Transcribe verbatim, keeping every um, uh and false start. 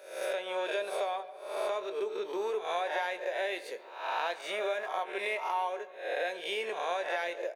संयोजनसँ सब दुख दूर भऽ जाइत अछि आ जीवन अपने आओर रंगीन भऽ जाइत